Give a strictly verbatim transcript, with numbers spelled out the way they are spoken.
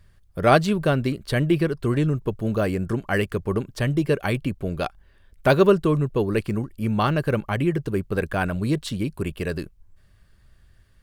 ராஜீவ் காந்தி சண்டிகர் தொழில்நுட்ப பூங்கா என்றும் அழைக்கப்படும் சண்டிகர் ஐடி பூங்கா, தகவல் தொழில்நுட்ப உலகினுள் இம்மாநகரம் அடியெடுத்து வைப்பதற்கான முயற்சியை குறிக்கிறது.